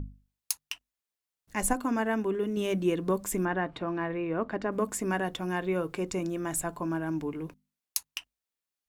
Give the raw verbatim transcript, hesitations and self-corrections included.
Asako marambulu ni e dier boksi maratong' ariyo, kata boksi maratong' ariyo okete nyim asako marambulu.